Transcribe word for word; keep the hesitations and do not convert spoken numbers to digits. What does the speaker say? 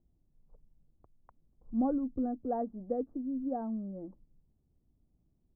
Mɔlu kple azi detsi vivi aɖe ŋu nye.